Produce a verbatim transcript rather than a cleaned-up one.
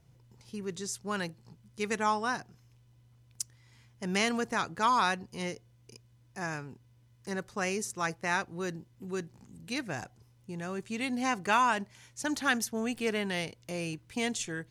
he would just want to give it all up. A man without God it, um, in a place like that would would give up. You know, if you didn't have God, sometimes when we get in a, a pinch or